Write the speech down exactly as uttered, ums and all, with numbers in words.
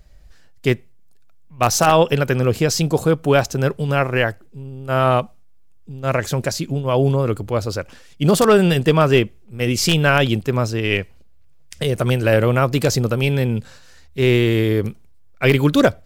que basado en la tecnología cinco G puedas tener una, reac- una, una reacción casi uno a uno de lo que puedas hacer. Y no solo en, en temas de medicina y en temas de eh, también la aeronáutica, sino también en eh, agricultura.